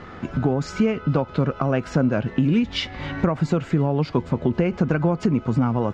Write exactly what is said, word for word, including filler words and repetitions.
Gost je doktor Aleksandar Ilić, profesor Filološkog fakulteta, dragoceni poznavalac